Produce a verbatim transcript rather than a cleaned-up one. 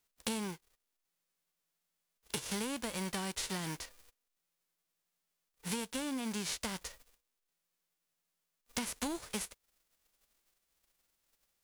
in. Ich lebe in Deutschland. Wir gehen in die Stadt. Das Buch ist